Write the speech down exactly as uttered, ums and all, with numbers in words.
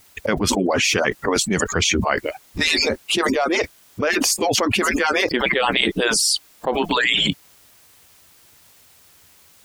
it was always Shaq. It was never Christian Laettner. Then Kevin Garnett. Lads, thoughts on Kevin Garnett? Kevin Garnett is probably